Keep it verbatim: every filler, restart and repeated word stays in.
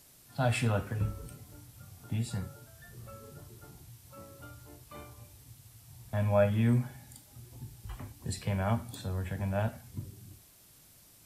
It's actually like pretty decent. N Y U just came out, so we're checking that.